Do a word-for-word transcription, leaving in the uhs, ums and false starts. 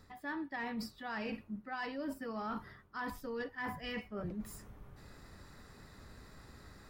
Sometimes dried bryozoa are sold as air ferns.